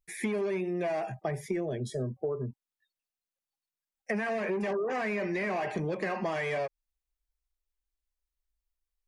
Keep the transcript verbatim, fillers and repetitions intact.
feeling, uh, my feelings are important. And now, now where I am now, I can look out my uh,